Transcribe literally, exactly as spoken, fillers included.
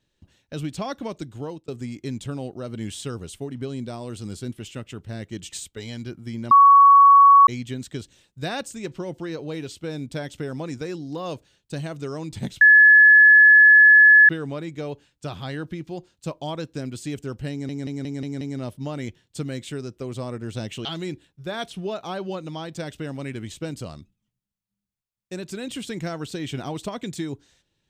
As we talk about the growth of the Internal Revenue Service, forty billion dollars in this infrastructure package, expand the number of agents, because that's the appropriate way to spend taxpayer money. They love to have their own taxpayer money go to hire people to audit them to see if they're paying enough money to make sure that those auditors actually, I mean, that's what I want my taxpayer money to be spent on. And it's an interesting conversation. I was talking to